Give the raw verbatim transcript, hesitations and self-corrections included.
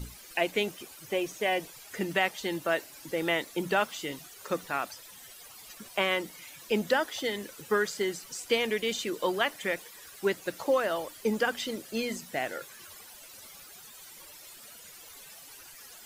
I think they said convection, but they meant induction cooktops. And induction versus standard issue electric with the coil, induction is better.